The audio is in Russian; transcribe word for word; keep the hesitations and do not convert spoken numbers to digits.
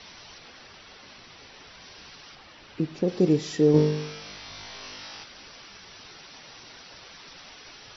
И что ты решил?